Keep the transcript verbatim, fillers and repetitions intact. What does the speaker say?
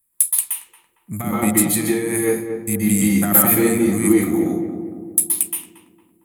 Bá Beach jẹ́ ibi afẹ́ ní ìlú Èkó.